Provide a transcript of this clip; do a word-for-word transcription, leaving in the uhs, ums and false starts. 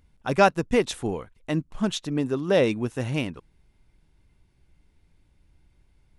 I got the pitchfork and punched him in the leg with the handle.